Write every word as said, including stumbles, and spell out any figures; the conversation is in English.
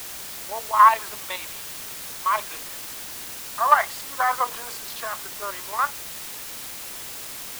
More wives than babies. My goodness. Alright, see you guys on Genesis chapter thirty-one.